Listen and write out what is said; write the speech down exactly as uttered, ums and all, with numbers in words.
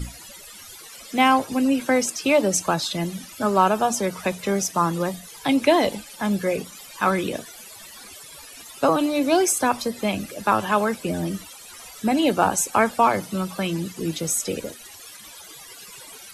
Now, when we first hear this question, a lot of us are quick to respond with, I'm good, I'm great, how are you? But when we really stop to think about how we're feeling, many of us are far from the claim we just stated.